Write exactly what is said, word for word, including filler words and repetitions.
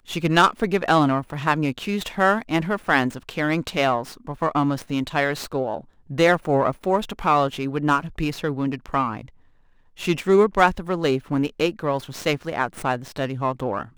She could not forgive Eleanor for having accused her and her friends of carrying tales before almost the entire school. Therefore, a forced apology would not appease her wounded pride. She drew a breath of relief when the eight girls were safely outside the study hall door.